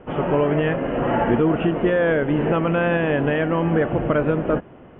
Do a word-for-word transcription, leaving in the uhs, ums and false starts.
Sokolovně. Je to určitě významné nejenom jako prezentace